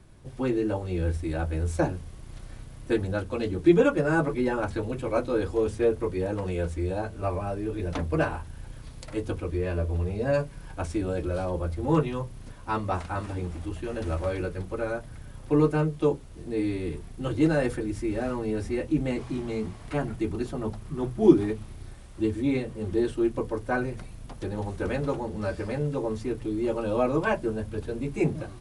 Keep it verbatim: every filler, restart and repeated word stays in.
puede la universidad pensar? Terminar con ello. Primero que nada, porque ya hace mucho rato dejó de ser propiedad de la universidad la radio y la temporada. Esto es propiedad de la comunidad, ha sido declarado patrimonio, ambas, ambas instituciones, la radio y la temporada. Por lo tanto, eh, nos llena de felicidad la universidad y me, y me encanta, y por eso no, no pude desviar, en vez de subir por portales, tenemos un tremendo, un tremendo concierto hoy día con Eduardo Gatti, una expresión distinta.